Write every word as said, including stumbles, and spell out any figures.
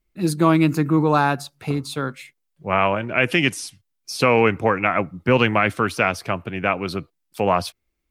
is going into Google Ads, paid search. Wow. And I think it's so important. I, building my first SaaS company, that was a philosophy